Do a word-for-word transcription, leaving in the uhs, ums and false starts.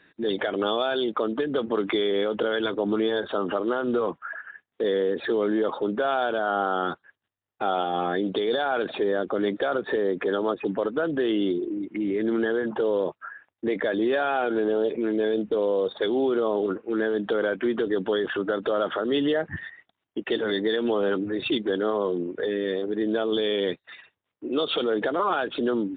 del carnaval, contento porque otra vez la comunidad de San Fernando eh, se volvió a juntar, a, a integrarse, a conectarse, que es lo más importante, y, y en un evento de calidad, un, un evento seguro, un, un evento gratuito que puede disfrutar toda la familia, y que es lo que queremos desde el principio, ¿no? Eh, brindarle no solo el carnaval, sino